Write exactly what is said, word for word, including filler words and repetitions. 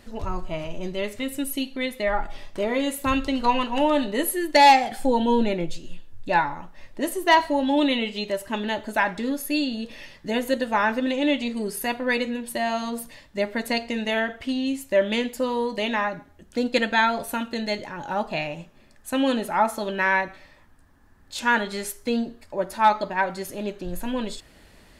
Okay, and there's been some secrets. There are, there is something going on. This is that full moon energy, y'all. This is that full moon energy that's coming up, because I do see there's a divine feminine energy who's separated themselves. They're protecting their peace, their mental. They're not thinking about something that, okay, someone is also not trying to just think or talk about just anything. Someone is